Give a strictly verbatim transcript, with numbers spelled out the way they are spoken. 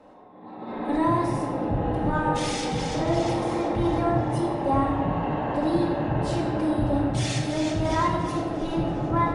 Раз, два, крылья вперед тебя. Три, четыре. Забирайте дверь в